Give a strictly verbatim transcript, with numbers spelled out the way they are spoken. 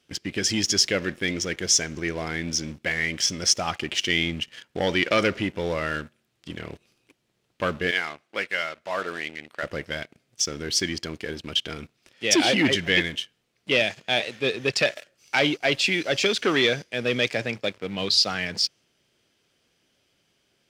It's because he's discovered things like assembly lines and banks and the stock exchange, while the other people are, you know, barba- you know like uh, bartering and crap like that. So their cities don't get as much done. Yeah, it's a huge I, I, advantage. It, yeah, uh, the the te- I I choose I chose Korea, and they make I think like the most science.